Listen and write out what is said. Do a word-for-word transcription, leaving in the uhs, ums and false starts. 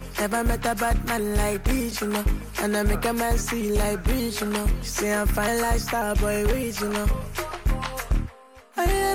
Never met a bad man like Peach, you know. And I make a man see like Bleach, you know. You say I'm fine like Starboy Reach, you know. I